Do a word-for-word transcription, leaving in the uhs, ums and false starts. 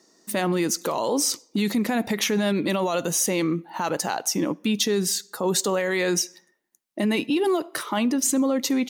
family is gulls. You can kind of picture them in a lot of the same habitats, you know, beaches, coastal areas, and they even look kind of similar to each